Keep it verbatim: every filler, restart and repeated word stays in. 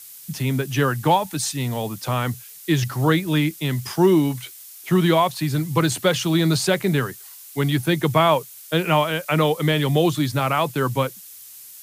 team that Jared Goff is seeing all the time, is greatly improved through the offseason, but especially in the secondary. When you think about, and now I know Emmanuel Mosley's not out there, but